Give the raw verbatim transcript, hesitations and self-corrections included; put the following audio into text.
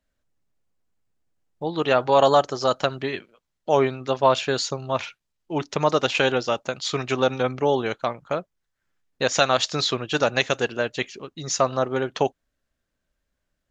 Olur ya, bu aralarda zaten bir oyunda başlayasım var. Ultima'da da şöyle zaten sunucuların ömrü oluyor kanka. Ya sen açtın sunucu da ne kadar ilerleyecek? İnsanlar böyle bir tok